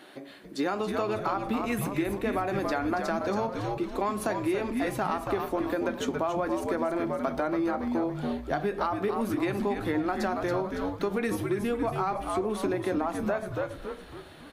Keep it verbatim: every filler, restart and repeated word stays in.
जी हाँ दोस्तों, अगर आप भी इस गेम के बारे में जानना चाहते हो कि कौन सा गेम ऐसा आपके फ़ोन के अंदर छुपा हुआ जिसके बारे में पता नहीं आपको, या फिर आप भी उस गेम को खेलना चाहते हो, तो फिर इस वीडियो को आप शुरू से लेकर लास्ट तक